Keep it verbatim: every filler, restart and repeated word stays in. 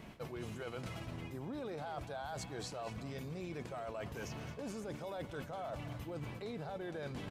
that we've driven, you really have to ask yourself, do you need a car like this? This is a collector car with eight hundred